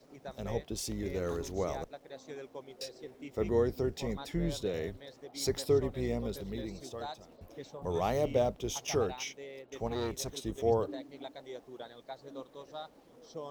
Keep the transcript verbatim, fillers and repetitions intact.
and hope to see you there as well. February thirteenth, Tuesday, six thirty p.m. is the meeting start time. Moriah Baptist Church, twenty-eight sixty-four